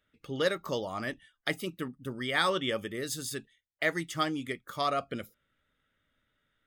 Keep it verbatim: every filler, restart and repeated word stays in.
political on it. I think the the reality of it is, is that every time you get caught up in a